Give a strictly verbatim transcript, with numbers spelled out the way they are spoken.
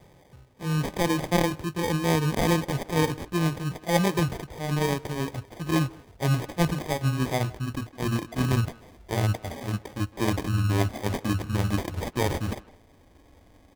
and studies how people in Northern Ireland are still experiencing trauma linked to paramilitary activity and was twenty-seven years after the Good Friday Agreement and a high court judge in the north has given members of the Scottish